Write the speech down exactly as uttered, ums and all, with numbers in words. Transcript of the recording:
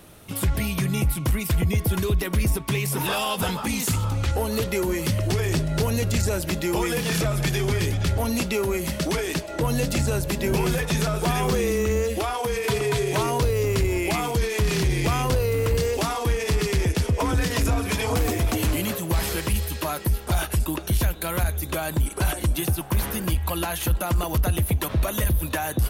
To be, you need to breathe, you need to know there is a place of love and peace. Only the way, way. Only Jesus be the way. Only Jesus be the way. Only the way, way. Only Jesus be the way. Only Jesus be the way. One way, one way, one way, one way, one way. Only Jesus be the way. You need to watch the beat to party. Ah, go kiss and karate gani. Ah, Jesus Christ ni kola shota ma wata le fi double left daddy.